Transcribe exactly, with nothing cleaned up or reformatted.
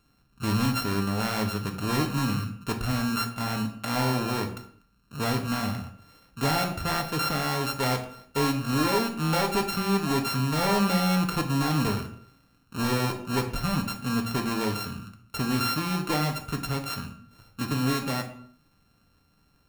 The answer in the lives of a great many depends on our work right now. God prophesies that a great multitude which no man could number will repent in the tribulation to receive God's protection. You can read that